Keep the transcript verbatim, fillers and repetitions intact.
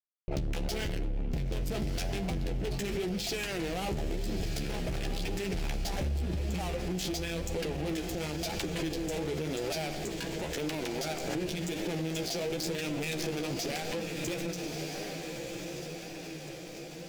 Nigga, we sharing it out. Powder blue Chanel for the winter time. Got the bitch loaded in the lap. Fucking on the rap. We keep it coming in the shoulder, say I'm handsome and I'm trapping.